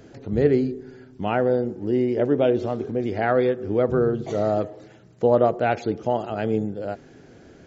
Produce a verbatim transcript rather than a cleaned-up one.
The committee, Myron, Lee, everybody who's on the committee, Harriet, whoever uh, thought up actually calling, I mean, uh,